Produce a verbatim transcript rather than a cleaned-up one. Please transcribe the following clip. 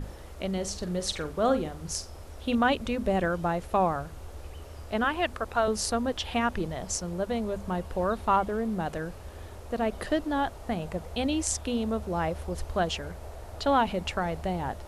And as to Mister Williams, he might do better by far. And I had proposed so much happiness in living with my poor father and mother that I could not think of any scheme of life with pleasure till I had tried that.